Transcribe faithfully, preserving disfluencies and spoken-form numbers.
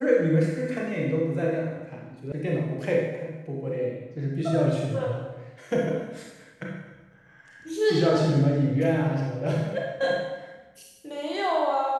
是你们是不是看电影都不在电脑上看？觉得电脑不配播播电影，就是必须要去什么？必须要去什么影院啊什么的？没有啊，